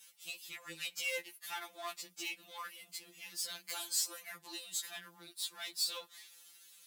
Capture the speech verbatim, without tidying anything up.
He, he really did kind of want to dig more into his uh, gunslinger blues kind of roots, right? So